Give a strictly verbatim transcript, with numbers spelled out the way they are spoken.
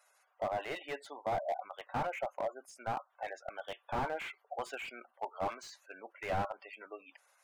Parallel hierzu war er amerikanischer Vorsitzender eines amerikanisch-russischen Programms für nukleare Technologie.